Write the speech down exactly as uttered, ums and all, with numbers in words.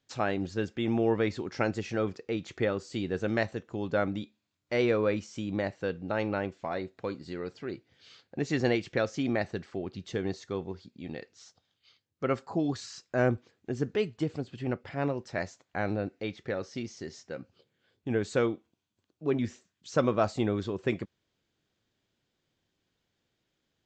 times there's been more of a sort of transition over to H P L C. There's a method called um, the A O A C method nine ninety-five point zero three. And this is an H P L C method for determining Scoville heat units. But of course, um, there's a big difference between a panel test and an H P L C system. You know, so when you, th some of us, you know, sort of think